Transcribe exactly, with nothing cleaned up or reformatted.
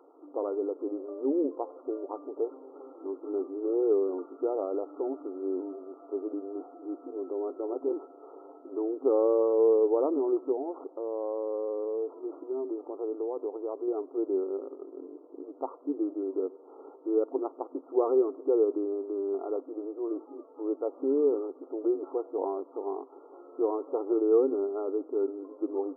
par la, la télévision ou par ce qu'on me racontait. Donc j'imaginais, euh, en tout cas, la, la France, je, je faisais des, des films dans ma, dans ma tête. Donc euh, voilà, mais en l'occurrence, euh, je me souviens de, quand j'avais le droit de regarder un peu de, une partie de, de, de, de la première partie de soirée, en tout cas de, de, de, à la télévision, les films qui pouvaient passer. Euh, je suis tombé une fois sur un, sur un, sur un Sergio Leone avec euh, une musique de Maurice